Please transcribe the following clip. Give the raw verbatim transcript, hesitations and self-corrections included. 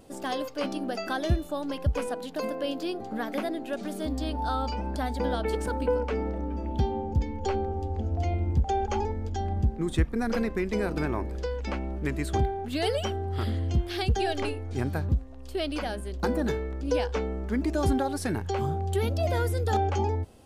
The style of painting where color and form make up the subject of the painting rather than it representing uh, tangible objects or people. నువ్వు చెప్పిన దానికన్నా ఈ painting అర్థమేలా ఉంది. నేను తీసుకుంటా. Really? Thank you అండి. ఎంత? twenty thousand. అంతేనా? Yeah. twenty thousand dollars ఏనా? twenty thousand dollars.